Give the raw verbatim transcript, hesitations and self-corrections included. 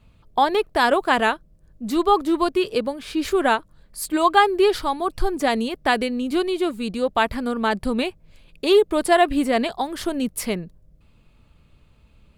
অনেক তারকারা, যুবক যুবতী এবং শিশুরা স্লোগান দিয়ে সমর্থন জানিয়ে তাদের নিজ নিজ ভিডিও পাঠানোর মাধ্যমে এই প্রচারাভিযানে অংশ নিচ্ছেন।